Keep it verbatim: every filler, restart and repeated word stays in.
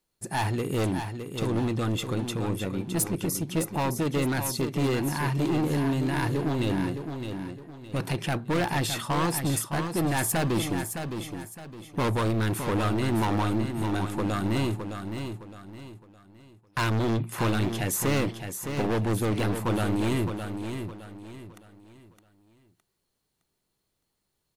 اهل علم که علوم دانشگاهی چه حوزه‌ای، مثل کسی که عابد مسجدیه، نه اهل این علمه نه اهل اون علمه، با تکبر اشخاص نسبت به نسبشون، بابای من فلانه، مامای من فلانه، عموم فلان کسه، بابا بزرگم فلانیه.